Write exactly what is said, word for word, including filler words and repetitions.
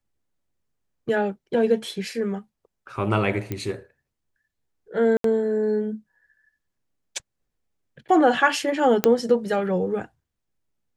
要要一个提示吗？好，那来个提示。嗯，放到他身上的东西都比较柔软。